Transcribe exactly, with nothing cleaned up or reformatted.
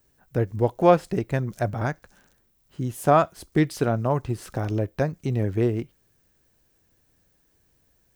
That Buck was taken aback. He saw Spitz run out his scarlet tongue in a way